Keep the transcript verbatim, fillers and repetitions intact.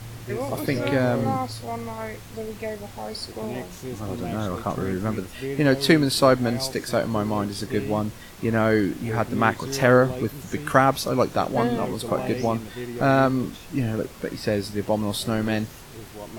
What I think the um, last one like, that we gave a high score. I don't know. I can't really remember. You know, Tomb of the Cybermen sticks out in my mind as a good one. You know, you had the Macro Terror with the big crabs. I like that one. That was quite a good one. Um, you know, like Betty says, the Abominable Snowmen.